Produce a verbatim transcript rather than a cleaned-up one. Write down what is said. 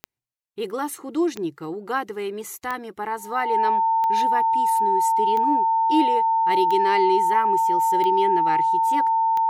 И глаз художника, угадывая местами по развалинам живописную старину или оригинальный замысел современного архитектора,